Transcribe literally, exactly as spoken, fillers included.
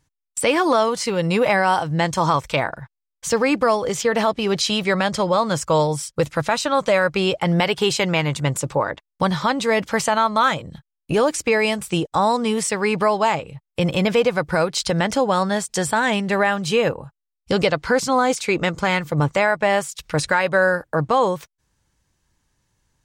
Say hello to a new era of mental health care. Cerebral is here to help you achieve your mental wellness goals with professional therapy and medication management support. one hundred percent online. You'll experience the all-new Cerebral Way, an innovative approach to mental wellness designed around you. You'll get a personalized treatment plan from a therapist, prescriber, or both.